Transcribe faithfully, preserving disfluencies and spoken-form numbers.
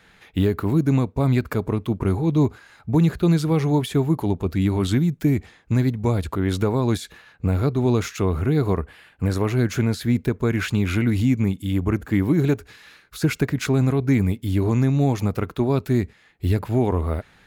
як видима пам'ятка про ту пригоду, бо ніхто не зважувався виколупати його звідти, навіть батькові, здавалось, нагадувала, що Грегор, незважаючи на свій теперішній жалюгідний і бридкий вигляд, все ж таки член родини, і його не можна трактувати як ворога.